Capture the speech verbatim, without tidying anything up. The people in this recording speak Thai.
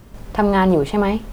ทำงานอยู่ใช่ไหม